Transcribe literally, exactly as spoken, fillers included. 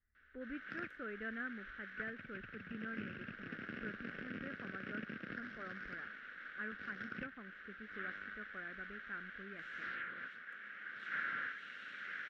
পবিত্ৰ চৈয়দনা মুফাজ্জাল চৈফুদ্দিনৰ নিৰ্দেশনাত প্ৰতিষ্ঠানটোৱে সমাজৰ শিক্ষণ পৰম্পৰা আৰু সাহিত্য সংস্কৃতি সুৰক্ষিত কৰাৰ বাবে কাম কৰি আছে।